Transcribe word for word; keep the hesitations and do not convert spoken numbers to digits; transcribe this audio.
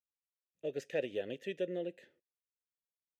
agus ceir a dhéanamh tú den nollag?